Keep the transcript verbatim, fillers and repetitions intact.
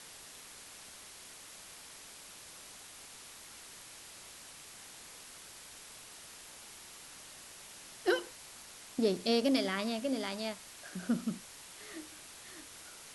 Gì? Ê, cái này lại nha, cái này lại nha.